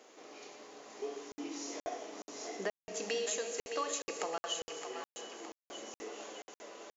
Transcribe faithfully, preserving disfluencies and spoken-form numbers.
Да, тебе еще цветочки положи.